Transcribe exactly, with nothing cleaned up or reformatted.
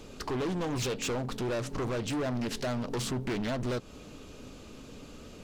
Kolejną rzeczą, która wprowadziła mnie w stan osłupienia, dla